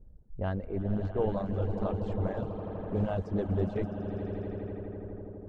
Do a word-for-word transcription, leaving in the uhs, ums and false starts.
Yani elimizde olanları tartışmaya yöneltilebilecek